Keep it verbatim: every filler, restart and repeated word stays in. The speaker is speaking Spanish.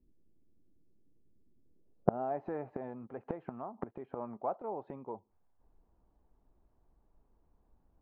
Ah, ese es en PlayStation, ¿no? ¿PlayStation cuatro o cinco?